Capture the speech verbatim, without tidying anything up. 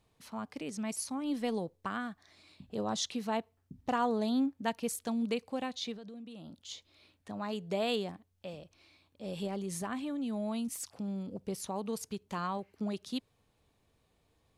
falar, Cris, mas só envelopar, eu acho que vai para além da questão decorativa do ambiente. Então, a ideia é, é realizar reuniões com o pessoal do hospital, com equipe